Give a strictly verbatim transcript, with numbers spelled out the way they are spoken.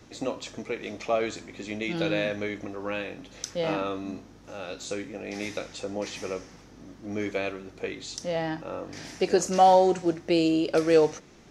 It's not to completely enclose it because you need mm. that air movement around. Yeah. Um, uh, so you know you need that uh, moisture to move out of the piece. Yeah. Um, because yeah. mould would be a real